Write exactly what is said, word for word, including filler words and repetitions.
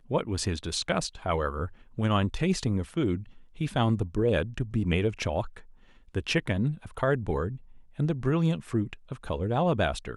What was his disgust, however, when on tasting the food he found the bread to be made of chalk, the chicken of cardboard, and the brilliant fruit of colored alabaster.